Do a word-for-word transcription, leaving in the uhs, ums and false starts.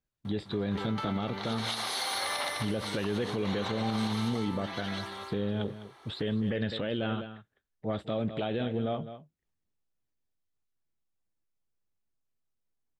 y estuve en Santa Marta y las playas de Colombia son muy bacanas. ¿Usted, usted en Venezuela o ha estado en playa en algún lado?